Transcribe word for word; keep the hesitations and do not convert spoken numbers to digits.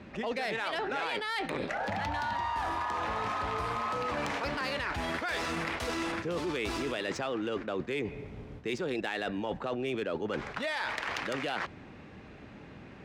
Ok. Rồi. Anh ơi. Anh ơi. Bắt tay cái nào. Thưa quý vị, như vậy là sau lượt đầu tiên, tỷ số hiện tại là một không nghiêng về đội của mình. Yeah. Đúng chưa?